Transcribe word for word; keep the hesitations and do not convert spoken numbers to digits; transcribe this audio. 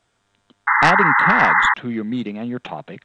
Adding tags to your meeting and your topic